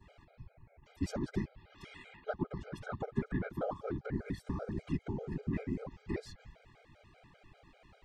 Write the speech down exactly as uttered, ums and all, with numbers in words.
Y sabes que la culpa es nuestra porque el primer trabajo del periodista de mi equipo de diario es